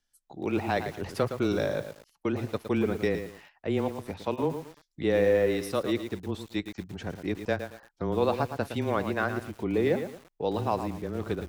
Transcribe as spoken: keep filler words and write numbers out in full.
كل حاجه في سواء في ال- في كل حته في كل مكان. اي موقف يحصل له ي- يص- يكتب بوست، يكتب مش عارف ايه بتاع. الموضوع ده حتى في معيدين عندي في الكليه والله العظيم بيعملوا كده.